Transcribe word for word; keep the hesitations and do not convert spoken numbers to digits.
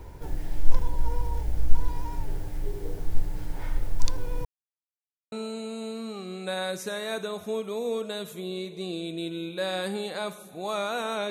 الناس يدخلون في دين الله أفواجا